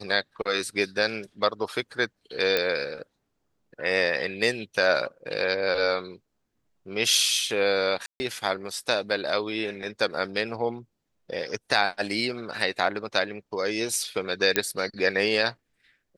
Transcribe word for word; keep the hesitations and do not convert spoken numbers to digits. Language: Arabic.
هناك كويس جدا برضو. فكرة آه، آه، ان انت آه، مش آه، خايف على المستقبل قوي، ان انت مأمنهم. آه، التعليم هيتعلموا تعليم كويس في مدارس مجانية.